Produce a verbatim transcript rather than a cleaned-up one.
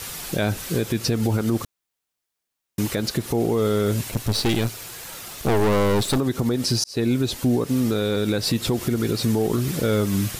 ja, det tempo, han nu ganske få øh, kan passere. Og øh, så når vi kommer ind til selve spurten, øh, lad os sige to kilometer til mål, øh,